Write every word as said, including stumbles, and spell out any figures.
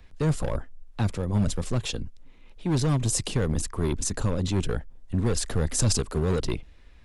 Therefore, after a moment's reflection, he resolved to secure Miss Greeb as a coadjutor and risk her excessive garrulity.